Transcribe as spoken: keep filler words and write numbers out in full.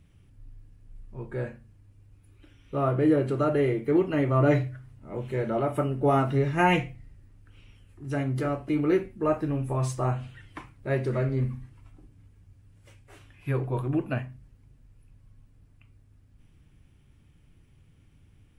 Ok. Rồi bây giờ chúng ta để cái bút này vào đây. Ok, đó là phần quà thứ hai dành cho Team Elite Platinum four star. Đây chúng ta nhìn hiệu của cái bút này.